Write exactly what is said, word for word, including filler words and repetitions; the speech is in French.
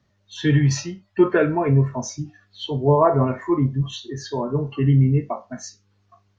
Celui-ci, totalement inoffensif, sombrera dans la folie douce et sera donc éliminé par principe.